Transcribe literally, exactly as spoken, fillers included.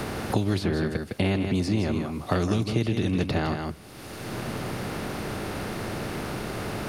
Reserve and museum are located in the town.